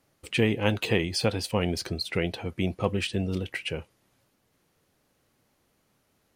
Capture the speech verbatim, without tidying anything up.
Both J and K satisfying this constraint have been published in the literature.